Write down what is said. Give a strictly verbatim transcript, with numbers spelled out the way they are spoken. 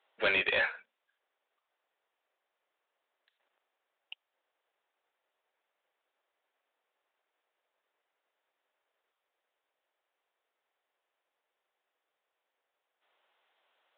Buena idea.